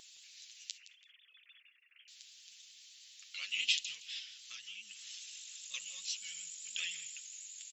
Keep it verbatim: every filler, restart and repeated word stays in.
Конечно, они информацию выдают.